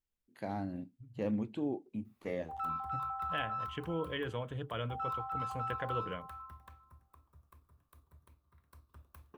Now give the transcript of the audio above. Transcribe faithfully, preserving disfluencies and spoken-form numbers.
Cara, que é muito interno. É, é tipo eles ontem reparando que eu tô começando a ter cabelo branco.